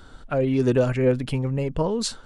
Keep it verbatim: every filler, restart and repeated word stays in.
Are you the daughter of the King of Naples?